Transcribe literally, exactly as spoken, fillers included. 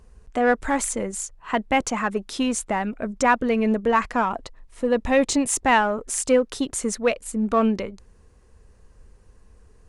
Their oppressors had better have accused them of dabbling in the black art, for the potent spell still keeps his wits in bondage.